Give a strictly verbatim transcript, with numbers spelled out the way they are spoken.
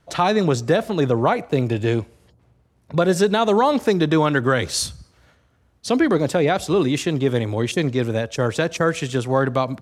Tithing was definitely the right thing to do, but is it now the wrong thing to do under grace? Some people are going to tell you, absolutely, you shouldn't give anymore. You shouldn't give to that church. That church is just worried about